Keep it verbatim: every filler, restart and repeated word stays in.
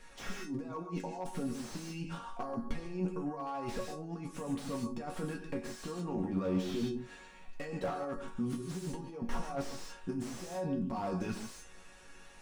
Now we often see our pain arise only from some definite external relation and are visibly oppressed and saddened by this